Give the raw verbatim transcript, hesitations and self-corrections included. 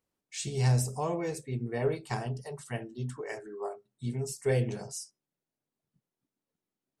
She has always been very kind and friendly to everyone, even strangers.